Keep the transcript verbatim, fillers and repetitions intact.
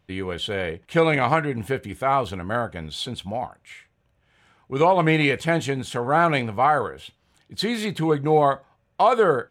the U S A, killing one hundred fifty thousand Americans since March. With all the media attention surrounding the virus, it's easy to ignore other